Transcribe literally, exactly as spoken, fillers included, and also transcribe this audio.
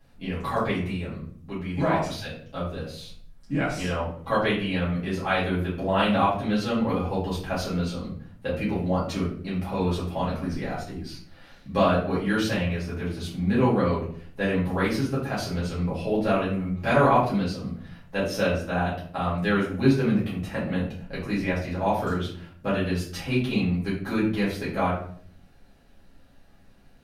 you know, carpe diem would be the right. opposite of this. Yes. You know, carpe diem is either the blind optimism or the hopeless pessimism that people want to impose upon Ecclesiastes. But what you're saying is that there's this middle road that embraces the pessimism, but holds out an even better optimism that says that um, there is wisdom in the contentment Ecclesiastes offers, but it is taking the good gifts that God